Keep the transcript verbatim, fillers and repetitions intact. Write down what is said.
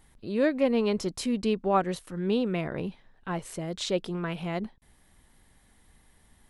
"You're getting into too deep waters for me, Mary," I said, shaking my head.